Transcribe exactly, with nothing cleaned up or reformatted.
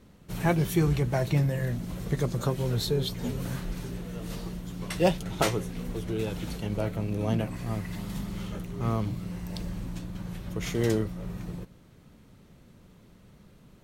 How did it feel to get back in there and pick up a couple of assists? Yeah, I was, I was really happy to come back on the lineup. Um, um, for sure.